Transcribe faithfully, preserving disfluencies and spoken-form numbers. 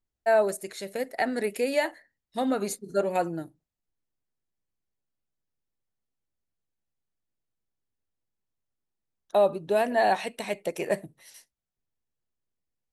واستكشافات امريكيه هم بيصدروها لنا. اه بيدوها لنا حته حته كده.